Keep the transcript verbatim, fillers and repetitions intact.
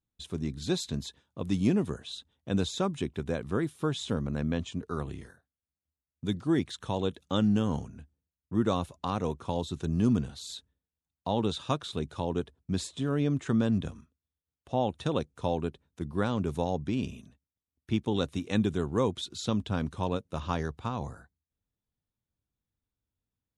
for the existence of the universe and the subject of that very first sermon I mentioned earlier. The Greeks call it unknown. Rudolf Otto calls it the numinous. Aldous Huxley called it mysterium tremendum. Paul Tillich called it the ground of all being. People at the end of their ropes sometimes call it the higher power.